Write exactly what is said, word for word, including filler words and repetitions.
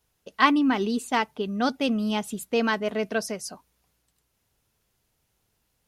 Animaliza que no tenía sistema de retroceso.